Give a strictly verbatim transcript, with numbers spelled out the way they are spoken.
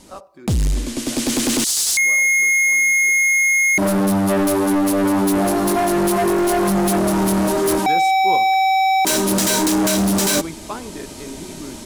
up to twelve, verse one and two. This book, we find it in Hebrews